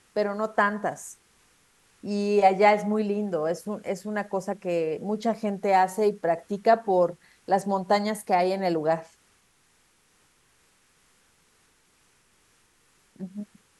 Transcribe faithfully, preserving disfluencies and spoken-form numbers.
pero no tantas. Y allá es muy lindo, es, un, es una cosa que mucha gente hace y practica por las montañas que hay en el lugar. Ujú.